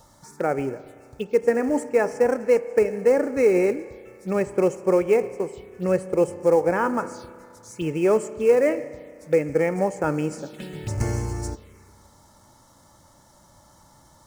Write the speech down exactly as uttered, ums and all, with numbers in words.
nuestra vida y que tenemos que hacer depender de Él nuestros proyectos, nuestros programas. Si Dios quiere, vendremos a misa.